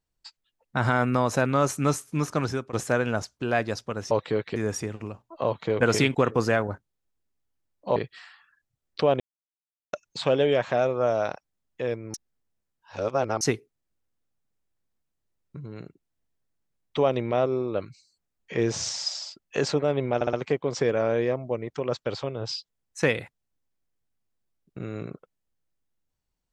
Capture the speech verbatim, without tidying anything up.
Ajá, no, o sea, no es, no es, no es conocido por estar en las playas, por así Ok, ok, decirlo, ok, pero ok, sí en cuerpos de agua. ok. ¿Tu animal suele viajar ah, en, ¿verdad? En am- Sí, mm, ¿Tu animal em, es, es un animal que considerarían bonito las personas? sí, Mm,